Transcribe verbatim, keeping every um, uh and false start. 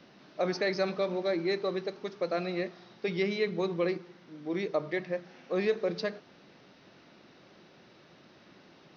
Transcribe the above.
अब इसका एग्ज़ाम कब होगा ये तो अभी तक कुछ पता नहीं है। तो यही एक बहुत बड़ी बुरी अपडेट है और ये परीक्षा